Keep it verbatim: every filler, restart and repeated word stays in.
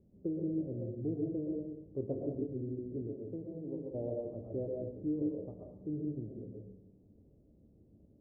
spin and movement productivity in the thinking workforce are just a few of such instances.